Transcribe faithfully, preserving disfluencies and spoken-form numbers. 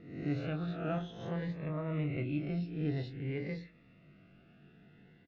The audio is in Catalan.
Les seves flors són extremadament petites i les piletes